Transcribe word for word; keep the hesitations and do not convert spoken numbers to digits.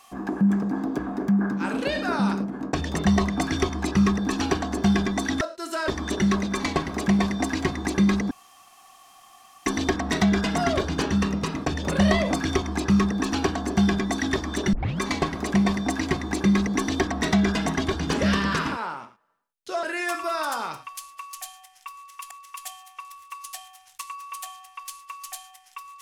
Arriba!